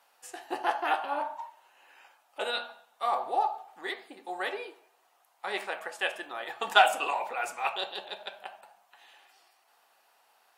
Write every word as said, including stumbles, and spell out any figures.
I don't know. Oh, what? Really? Already? Oh yeah, because I pressed F, didn't I? That's a lot of plasma.